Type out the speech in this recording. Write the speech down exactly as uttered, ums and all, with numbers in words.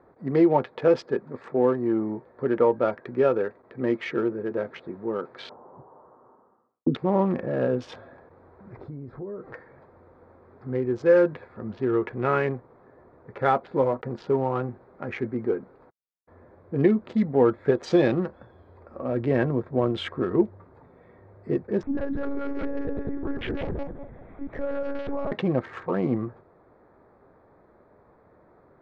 You may want to test it before you put it all back together to make sure that it actually works. As long as the keys work from A to Z, from zero to nine, the caps lock and so on, I should be good. The new keyboard fits in, again, with one screw. It is lacking a frame